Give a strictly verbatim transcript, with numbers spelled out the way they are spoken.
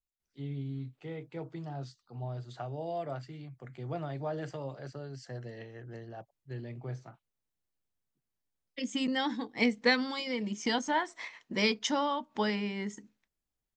¿Y qué, qué opinas como de su sabor o así? Porque bueno, igual eso, eso es eh, de, de la, de la encuesta. Y sí, no, están muy deliciosas. De hecho, pues